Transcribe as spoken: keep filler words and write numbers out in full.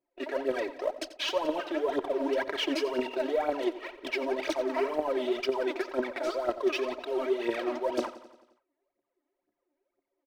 di cambiamento. Sono motivati per lui anche sui giovani italiani, i giovani falliroi, i giovani che stanno in casa con i genitori e non vogliono